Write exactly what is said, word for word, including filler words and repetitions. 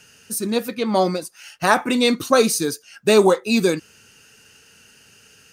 significant moments happening in places they were either